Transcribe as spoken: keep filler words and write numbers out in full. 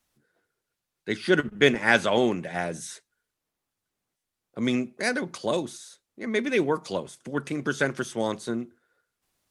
They should have been as owned as, I mean, yeah, they were close. Yeah, maybe they were close. fourteen percent for Swanson,